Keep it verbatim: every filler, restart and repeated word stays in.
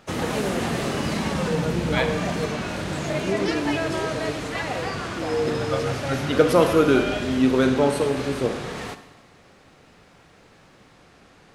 Et comme ça entre eux deux, ils reviennent pas ensemble tout ça.